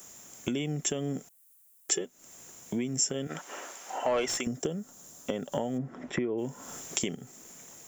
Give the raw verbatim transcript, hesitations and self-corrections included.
Lim Chng-chek, Vincent Hoisington, and Ong Tjoe Kim.